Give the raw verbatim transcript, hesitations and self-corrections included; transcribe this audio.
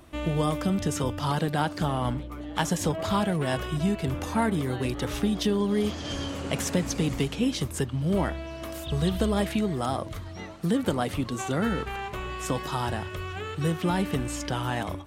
Welcome to Silpada dot com. As a Silpada rep, you can party your way to free jewelry, expense-paid vacations, and more. Live the life you love. Live the life you deserve. Silpada. Live life in style.